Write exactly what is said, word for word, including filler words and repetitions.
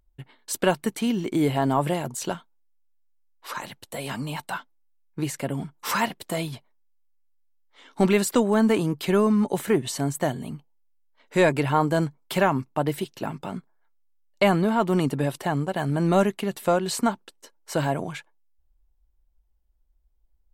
spratt det till i henne av rädsla. Skärp dig, Agneta, viskade hon. Skärp dig! Hon blev stående i en krum och frusen ställning. Högerhanden krampade ficklampan. Ännu hade hon inte behövt tända den, men mörkret föll snabbt så här års.